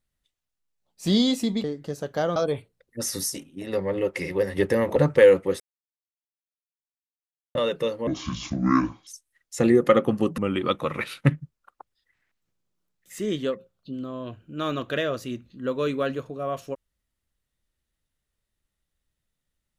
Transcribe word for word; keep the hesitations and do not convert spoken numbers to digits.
Sí, sí, vi que, que sacaron. Padre. Eso sí, y lo malo que, bueno, yo tengo cura, pero pues no, de todos modos, si hubiera salido para computadora me lo iba a correr. Sí, yo no, no, no creo. Sí, luego igual yo jugaba